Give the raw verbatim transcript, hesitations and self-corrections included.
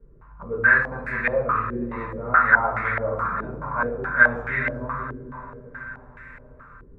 Aber selbst wenn es so wäre, ich würde dir jetzt sagen, ja, es wäre auch so, aber ich spiele das noch